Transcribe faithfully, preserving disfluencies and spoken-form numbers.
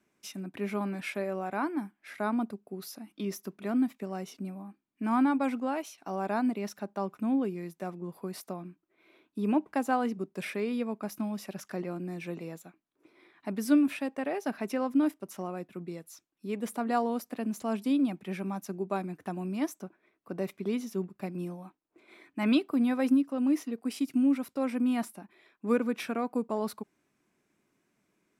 Напряженная шея Лорана — шрам от укуса, и исступленно впилась в него. Но она обожглась, а Лоран резко оттолкнул ее, издав глухой стон. Ему показалось, будто шея его коснулось раскаленное железо. Обезумевшая Тереза хотела вновь поцеловать рубец. Ей доставляло острое наслаждение прижиматься губами к тому месту, куда впились зубы Камилло. На миг у нее возникла мысль укусить мужа в то же место, вырвать широкую полоску